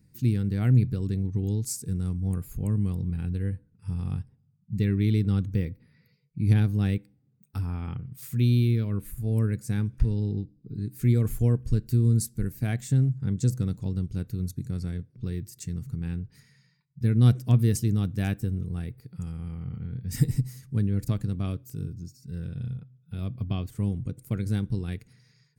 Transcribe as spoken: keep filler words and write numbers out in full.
on the army building rules in a more formal manner, uh, they're really not big. You have like uh, three or four example, three or four platoons per faction. I'm just gonna call them platoons because I played Chain of Command. They're not obviously not that in like uh, when you're talking about uh, uh, about Rome, but for example, like